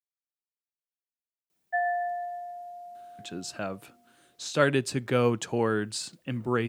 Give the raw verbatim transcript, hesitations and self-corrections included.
have started to go towards embracing